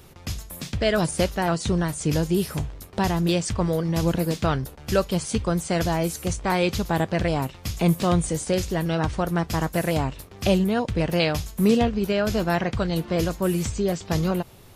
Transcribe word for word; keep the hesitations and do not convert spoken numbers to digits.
Pero acepta Ozuna sí lo dijo, para mí es como un nuevo reggaetón, lo que sí conserva es que está hecho para perrear, entonces es la nueva forma para perrear, el neo perreo. Mira el video de Barre con el pelo policía española.